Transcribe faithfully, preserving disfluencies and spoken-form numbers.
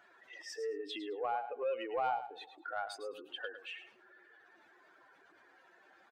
You say that you your wife, love your wife as Christ loves the church.